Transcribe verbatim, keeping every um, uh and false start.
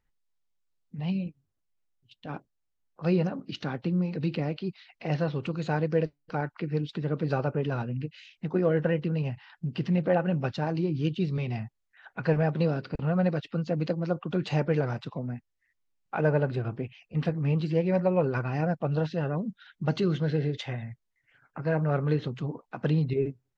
नहीं, स्टा वही है ना, स्टार्टिंग में अभी क्या है कि ऐसा सोचो कि सारे पेड़ काट के फिर उसकी जगह पे ज्यादा पेड़ लगा देंगे, ये कोई ऑल्टरनेटिव नहीं है. कितने पेड़ आपने बचा लिए, ये चीज मेन है. अगर मैं अपनी बात करूँ ना, मैंने बचपन से अभी तक मतलब टोटल छह पेड़ लगा चुका हूँ मैं, अलग अलग जगह पे. इनफैक्ट मेन चीज ये है कि मतलब लगाया मैं पंद्रह से ज्यादा हूँ, बचे उसमें से सिर्फ छह हैं. अगर आप नॉर्मली सोचो अपनी